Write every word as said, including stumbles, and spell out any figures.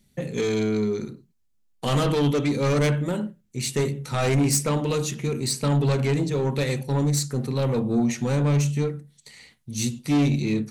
Ee, Anadolu'da bir öğretmen işte tayini İstanbul'a çıkıyor. İstanbul'a gelince orada ekonomik sıkıntılarla boğuşmaya başlıyor. Ciddi e,